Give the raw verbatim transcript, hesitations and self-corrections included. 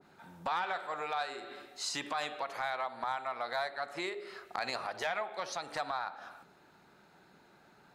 बालकहरूलाई सिपाही पठाएर मार्न लगाएका थिए अनि हजारौंको संख्यामा